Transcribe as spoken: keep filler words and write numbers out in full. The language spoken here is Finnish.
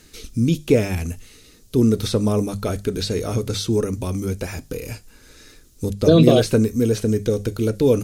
mikään tunnetussa maailmankaikkeudessa ei aiheuta suurempaa myötähäpeää. Mutta mielestäni, mielestäni te olette kyllä tuon